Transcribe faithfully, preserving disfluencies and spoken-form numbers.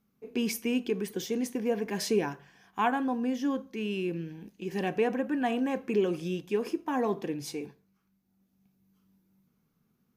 πίστη και εμπιστοσύνη στη διαδικασία. Άρα νομίζω ότι η θεραπεία πρέπει να είναι επιλογή και όχι παρότρινση.